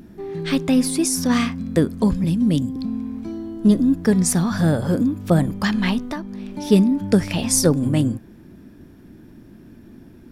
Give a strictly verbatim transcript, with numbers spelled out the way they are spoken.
hai tay suýt xoa tự ôm lấy mình. Những cơn gió hờ hững vờn qua mái tóc khiến tôi khẽ rùng mình.